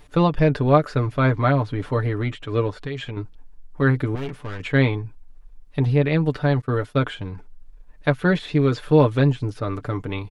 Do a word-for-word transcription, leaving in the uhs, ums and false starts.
Philip had to walk some five miles before he reached a little station where he could wait for a train, and he had ample time for reflection. At first he was full of vengeance on the company.